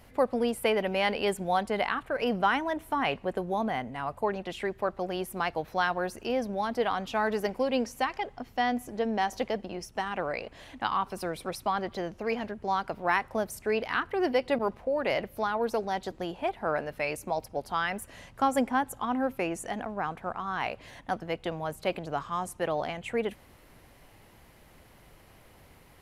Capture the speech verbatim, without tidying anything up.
Shreveport police say that a man is wanted after a violent fight with a woman. Now, according to Shreveport police, Michael Flowers is wanted on charges including second offense domestic abuse battery. Now, officers responded to the three hundred block of Ratcliffe Street after the victim reported Flowers allegedly hit her in the face multiple times, causing cuts on her face and around her eye. Now, the victim was taken to the hospital and treated